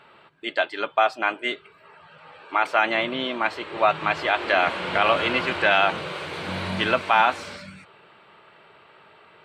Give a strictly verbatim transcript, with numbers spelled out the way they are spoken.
tidak dilepas, nanti masanya ini masih kuat, masih ada. Kalau ini sudah dilepas,